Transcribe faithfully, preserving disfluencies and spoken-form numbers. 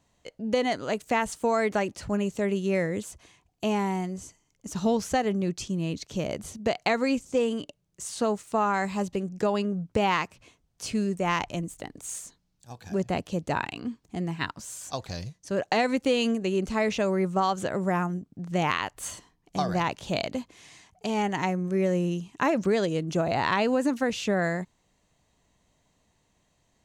then it like fast forward like twenty, thirty years and it's a whole set of new teenage kids. But everything so far has been going back to that instance. Okay. With that kid dying in the house. Okay. So everything, the entire show revolves around that and right. that kid. And I'm really, I really enjoy it. I wasn't for sure.